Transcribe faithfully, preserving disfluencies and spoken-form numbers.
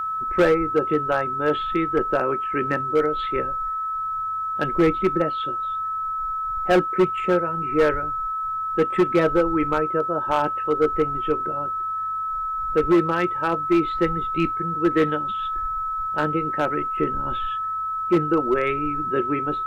Pray that in thy mercy that thou wouldst remember us here, and greatly bless us. Help preacher and hearer, that together we might have a heart for the things of God, that we might have these things deepened within us and encouraged in us in the way that we must